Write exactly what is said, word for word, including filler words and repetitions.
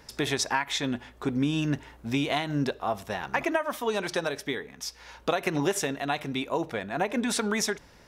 Suspicious action could mean the end of them. I can never fully understand that experience, but I can listen and I can be open and I can do some research.